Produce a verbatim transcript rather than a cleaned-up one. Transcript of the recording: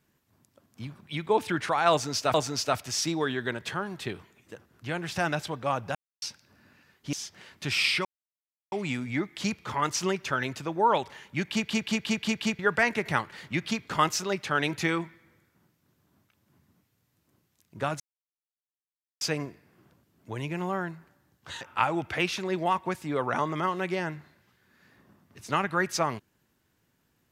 You, you go through trials and stuff and stuff to see where you're going to turn to. Do you understand? That's what God does. He's to show you, you keep constantly turning to the world. You keep, keep, keep, keep, keep, keep your bank account. You keep constantly turning to God's saying, when are you going to learn? I will patiently walk with you around the mountain again. It's not a great song.